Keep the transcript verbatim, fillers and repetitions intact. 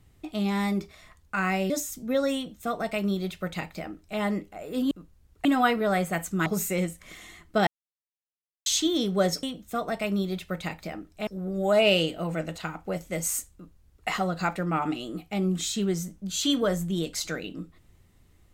and I just really felt like I needed to protect him. And, you know, I realize that's Miles's, but she was, felt like I needed to protect him. And way over the top with this helicopter momming. And she was, she was the extreme.